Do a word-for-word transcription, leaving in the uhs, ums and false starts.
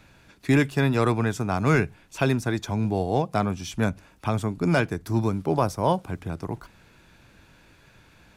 뒤를 캐는 여러분에서 나눌 살림살이 정보 나눠주시면 방송 끝날 때 두 분 뽑아서 발표하도록